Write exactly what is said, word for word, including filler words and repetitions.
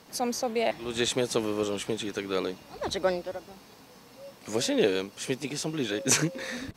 Są sobie... Ludzie śmiecą, wywożą śmieci i tak dalej. A dlaczego oni to robią? Właśnie nie wiem, śmietniki są bliżej.